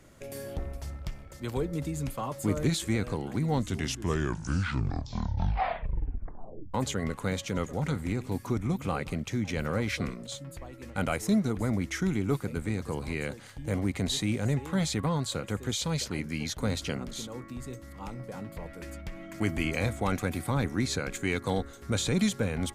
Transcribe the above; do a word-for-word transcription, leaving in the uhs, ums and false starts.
With this vehicle, we want to display a vision of answering the question of what a vehicle could look like in two generations. And I think that when we truly look at the vehicle here, then we can see an impressive answer to precisely these questions. With the F one twenty-five research vehicle, Mercedes-Benz